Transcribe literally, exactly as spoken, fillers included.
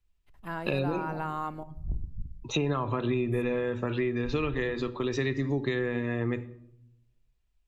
Ah, io Eh, la, la amo. sì, no, fa ridere, fa ridere, solo che sono quelle serie T V che met-